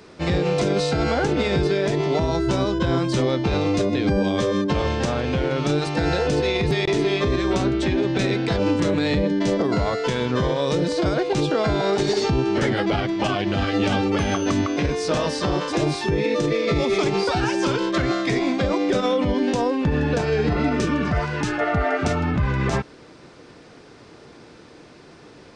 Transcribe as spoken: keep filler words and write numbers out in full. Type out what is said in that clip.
Into summer music, wall fell down, so I built a new one. From my nervous tendencies, easy what you began from me. Rock and roll is out of control. Bring her back by nine, young man. It's all salt and sweet. Oh, fast drinking milk out of Monday.